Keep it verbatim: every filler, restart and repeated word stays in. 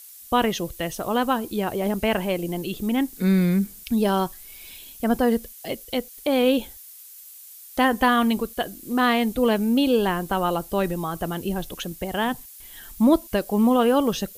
parisuhteessa oleva ja, ja ihan perheellinen ihminen. Mm. Ja, ja mä toisin, että et, et, ei, tää, tää on niinku, tää, mä en tule millään tavalla toimimaan tämän ihastuksen perään. Mutta kun mulla oli ollut se